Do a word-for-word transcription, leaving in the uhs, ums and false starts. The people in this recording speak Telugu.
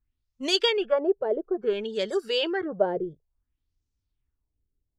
నిగనిగని పలుకుదేనియలు వేమఋబారి।